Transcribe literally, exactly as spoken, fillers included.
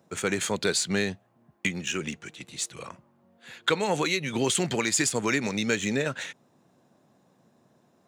Fallait fantasmer une jolie petite histoire. Comment envoyer du gros son pour laisser s'envoler mon imaginaire